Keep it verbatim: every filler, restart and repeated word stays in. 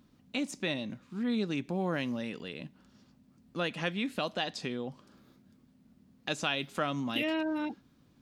It's been really boring lately. Like, have you felt that too? Aside from, like... Yeah.